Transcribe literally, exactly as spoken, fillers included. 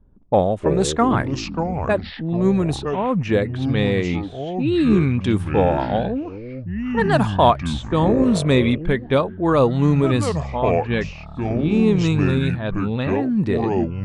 fall from the sky. The sky. That luminous objects may seem to fall, and that hot stones may be picked up where a luminous object seemingly had landed.